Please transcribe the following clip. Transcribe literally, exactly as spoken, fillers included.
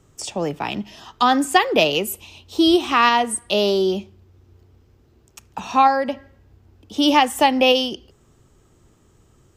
It's totally fine. On Sundays, he has a hard, he has Sunday